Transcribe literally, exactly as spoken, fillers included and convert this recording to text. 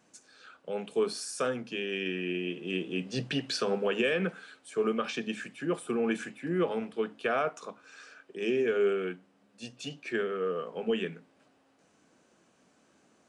entre cinq et dix pips en moyenne. Sur le marché des futurs, selon les futurs, entre quatre et dix ticks en moyenne.